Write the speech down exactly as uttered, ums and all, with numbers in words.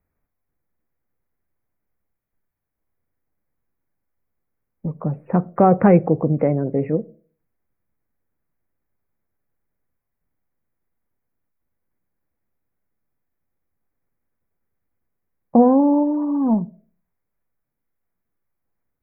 なんかサッカー大国みたいなんでしょ？ああ、